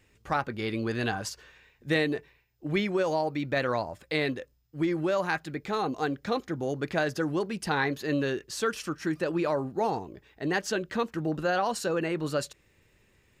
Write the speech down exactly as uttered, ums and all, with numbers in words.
propagating within us, then we will all be better off. And we will have to become uncomfortable because there will be times in the search for truth that we are wrong. And that's uncomfortable, but that also enables us to